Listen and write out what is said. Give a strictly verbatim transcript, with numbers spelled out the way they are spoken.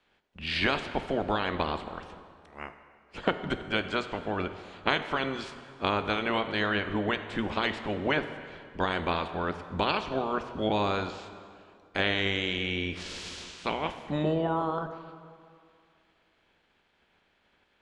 just before Brian Bosworth. Wow. Just before that. I had friends uh, that I knew up in the area who went to high school with Brian Bosworth. Bosworth was a sophomore